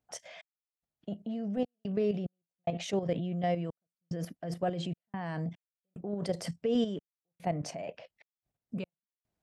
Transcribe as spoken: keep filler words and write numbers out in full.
you really, really need to make sure that you know your customers as, as well as you can in order to be authentic. Yeah.